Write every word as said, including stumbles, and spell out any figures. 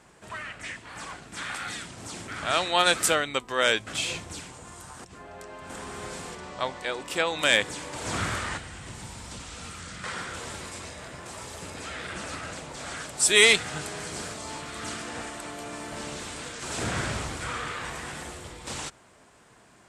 I don't want to turn the bridge. Oh, it'll kill me. See?